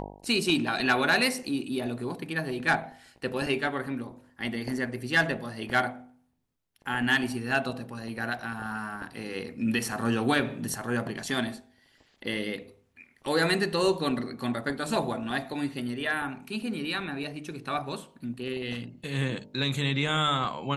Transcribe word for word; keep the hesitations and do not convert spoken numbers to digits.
Sí, sí, la- laborales y, y a lo que vos te quieras dedicar. Te podés dedicar, por ejemplo, a inteligencia artificial, te podés dedicar a análisis de datos, te puedes dedicar a eh, desarrollo web, desarrollo de aplicaciones. Eh, Obviamente todo con, con respecto a software, ¿no? Es como ingeniería. ¿Qué ingeniería me habías dicho que estabas vos? ¿En qué? Eh, la ingeniería, bueno,